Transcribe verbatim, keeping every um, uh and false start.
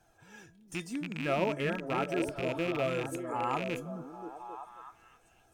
Did you know Aaron Rodgers' brother was on the